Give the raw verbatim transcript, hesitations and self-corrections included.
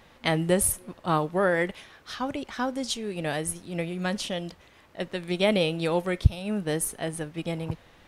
and this uh, word. How did how did you you know as you know you mentioned at the beginning you overcame this as a beginning